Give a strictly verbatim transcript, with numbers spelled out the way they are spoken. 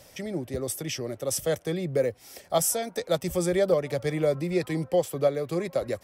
minuti e lo striscione trasferte libere. Assente la tifoseria dorica per il divieto imposto dalle autorità di